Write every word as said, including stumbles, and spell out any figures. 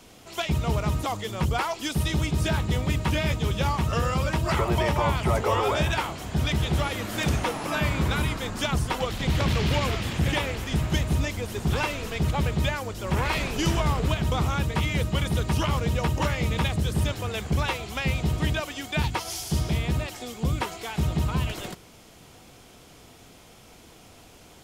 Fake know what I'm talking about. You see, we Jack and we Daniel, y'all early round. Napalm strike on the way. Lick and dry and send it to flame. Not even Joshua can come to war with these games. These bitch niggas is lame and coming down with the rain. You are wet behind the ears, but it's a drought in your brain, and that's just simple and plain, man. three W dot. Man, that dude Luda's got some hotter than.